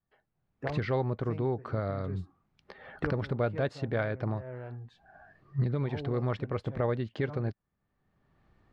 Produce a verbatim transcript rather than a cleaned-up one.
к тяжелому труду, к, к тому, чтобы отдать себя этому. Не думайте, что вы можете просто проводить киртаны